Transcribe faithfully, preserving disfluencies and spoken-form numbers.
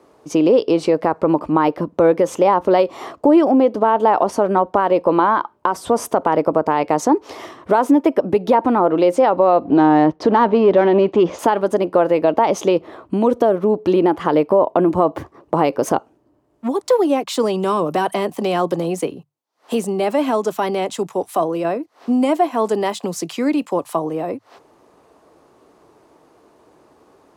जिले एजियोका प्रमुख माइक बर्गसले आफूलाई कोही उम्मेदवारलाई असर नपारेकोमा आश्वस्त पारेको बताएका छन्। राजनीतिक विज्ञापनहरूले चाहिँ अब चुनावी रणनीति सार्वजनिक गर्दै गर्दा यसले मूर्त रूप लिन थालेको अनुभव भएको छ। What do we actually know about Anthony Albanese? He's never held a financial portfolio, never held a national security portfolio,